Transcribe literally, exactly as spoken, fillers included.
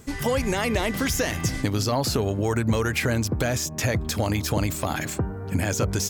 zero point nine nine percent. It was also awarded Motor Trend's Best Tech twenty twenty-five and has up to